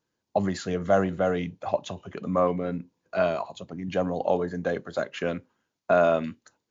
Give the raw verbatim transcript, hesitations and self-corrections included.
obviously a very, very hot topic at the moment, uh, hot topic in general, always in data protection. Um,